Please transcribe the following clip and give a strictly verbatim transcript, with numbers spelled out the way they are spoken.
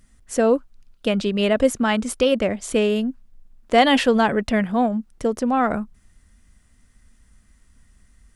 So Genji made up his mind to stay there, saying, "Then I shall not return home till tomorrow."